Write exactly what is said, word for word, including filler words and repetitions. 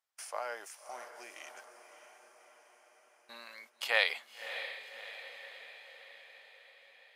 five-point lead. Okay.